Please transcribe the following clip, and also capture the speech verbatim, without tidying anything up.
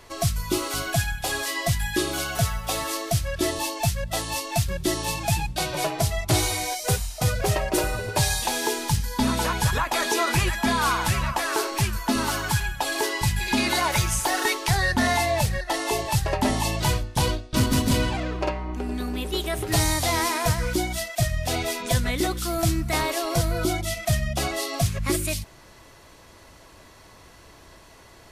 contaron hace